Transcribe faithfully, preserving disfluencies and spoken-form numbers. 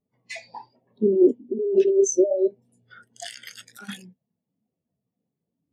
really, really slowly. Um,